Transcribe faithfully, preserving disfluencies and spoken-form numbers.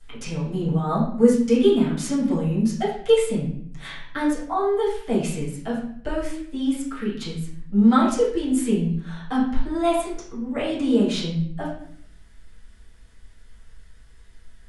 Till meanwhile was digging out some volumes of Gissing, and on the faces of both these creatures might have been seen a pleasant radiation of